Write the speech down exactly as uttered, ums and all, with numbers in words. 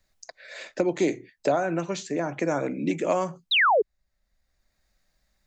طب اوكي، تعال نخش سريعا كده على الليج اه